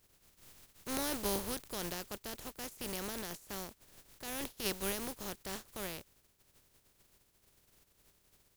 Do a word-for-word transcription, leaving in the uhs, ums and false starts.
মই বহুত কন্দা-কটা থকা চিনেমা নাচাওঁ কাৰণ সেইবোৰে মোক হতাশ কৰে।